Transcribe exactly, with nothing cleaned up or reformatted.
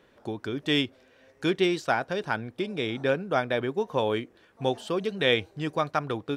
của cử tri. Cử tri xã Thới Thạnh kiến nghị đến đoàn đại biểu Quốc hội một số vấn đề như quan tâm đầu tư